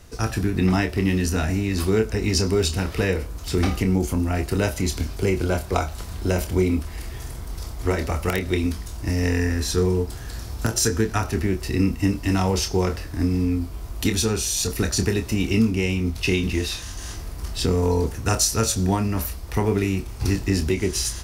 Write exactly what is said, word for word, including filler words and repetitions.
Attribute, in my opinion, is that he is he's a versatile player, so he can move from right to left. He's played the left back, left wing, right back, right wing. Uh, so that's a good attribute in, in, in our squad, and gives us a flexibility in game changes. So that's that's one of probably his, his biggest